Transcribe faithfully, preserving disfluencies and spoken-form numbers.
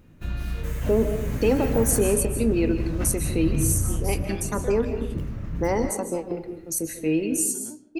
Então, tendo a consciência primeiro do que você fez, né, e sabendo, né, sabendo o que você fez, Uhum. e